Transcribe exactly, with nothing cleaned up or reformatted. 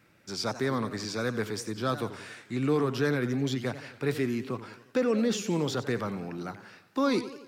Sapevano che si sarebbe festeggiato il loro genere di musica preferito, però nessuno sapeva nulla. Poi